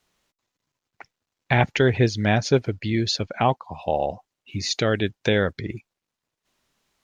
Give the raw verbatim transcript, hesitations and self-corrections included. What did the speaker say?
After his massive abuse of alcohol, he started therapy.